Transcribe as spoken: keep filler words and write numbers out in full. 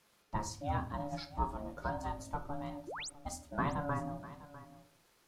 Das hier angesprochene Konsensdokument ist meiner Meinung nach